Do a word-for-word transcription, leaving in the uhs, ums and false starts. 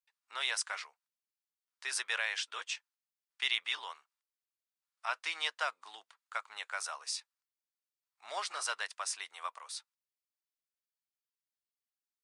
Но я скажу. Ты забираешь дочь? Перебил он. А ты не так глуп, как мне казалось. Можно задать последний вопрос?